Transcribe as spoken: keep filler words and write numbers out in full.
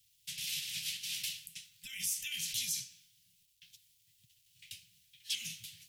There he is! There he is! Jesus! Tony!